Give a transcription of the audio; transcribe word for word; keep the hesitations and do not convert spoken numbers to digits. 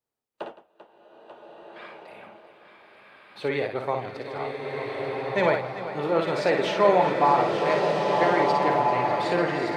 So yeah, go follow me on TikTok. Anyway, I was going to say the scroll on the bottom, various different names. Synergies